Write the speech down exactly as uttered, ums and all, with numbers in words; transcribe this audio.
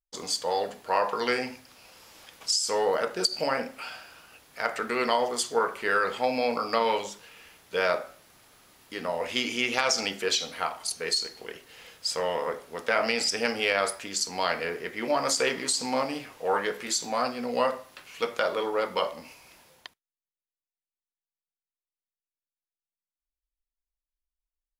installed properly. So at this point, after doing all this work here, the homeowner knows that, you know, he, he has an efficient house, basically. So what that means to him, he has peace of mind. If you want to save you some money or get peace of mind, you know what? Flip that little red button.